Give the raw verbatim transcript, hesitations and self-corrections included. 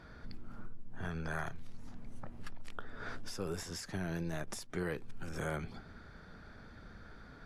And uh, so this is kind of in that spirit of the